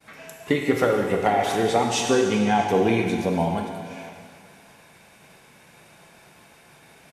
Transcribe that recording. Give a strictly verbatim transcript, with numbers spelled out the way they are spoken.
Peak failure capacitors, I'm straightening out the leads at the moment.